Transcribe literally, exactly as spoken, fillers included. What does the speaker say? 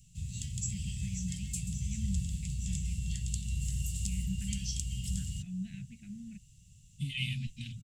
Estetika yang baik ya, maksudnya membantu ekstra gitu. Ya entah atau enggak, tapi kamu ngerti. Iya iya benar.